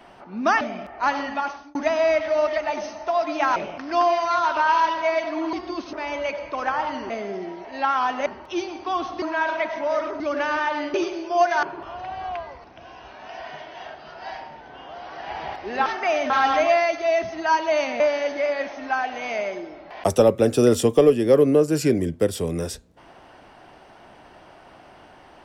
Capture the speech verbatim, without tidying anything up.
Man al basurero de la historia. No avalen un institucional electoral. La ley inconstitucional, reformacional, inmoral. La, la ley es la ley, es la ley. Hasta la plancha del Zócalo llegaron más de cien mil personas.